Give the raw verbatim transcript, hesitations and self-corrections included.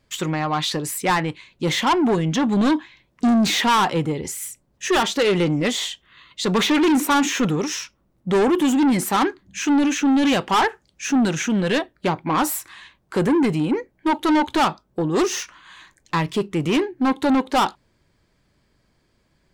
oluşturmaya başlarız. Yani yaşam boyunca bunu inşa ederiz. Şu yaşta evlenilir. İşte başarılı insan şudur. Doğru düzgün insan şunları şunları yapar, şunları şunları yapmaz. Kadın dediğin nokta nokta olur. Erkek dediğin nokta nokta